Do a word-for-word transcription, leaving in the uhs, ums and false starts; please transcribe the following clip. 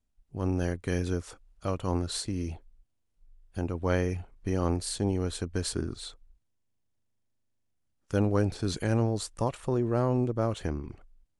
One there gazeth out on the sea, and away beyond sinuous abysses. Then went his animals thoughtfully round about him,